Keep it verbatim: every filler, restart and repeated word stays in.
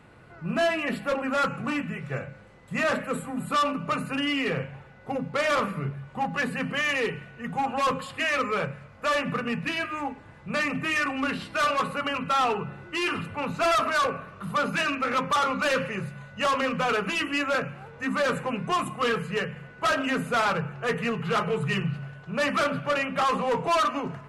nem a estabilidade política que esta solução de parceria com o P E V, com o P C P e com o Bloco de Esquerda tem permitido, nem ter uma gestão orçamental irresponsável que, fazendo derrapar o déficit e aumentar a dívida, tivesse como consequência para ameaçar aquilo que já conseguimos. Nem vamos pôr em causa o acordo